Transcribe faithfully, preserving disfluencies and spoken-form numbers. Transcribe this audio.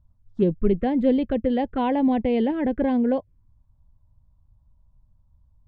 எப்படித்தான் ஜல்லிக்கட்டுல காளை மாட்டையெல்லாம் அடக்குறாங்களோ?